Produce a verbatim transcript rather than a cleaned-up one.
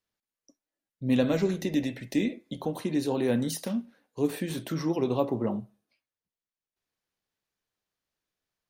Mais la majorité des députés, y compris les orléanistes, refusent toujours le drapeau blanc.